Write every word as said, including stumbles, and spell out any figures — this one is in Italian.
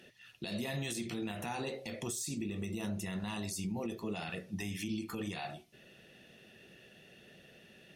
La diagnosi prenatale è possibile mediante analisi molecolare dei villi coriali.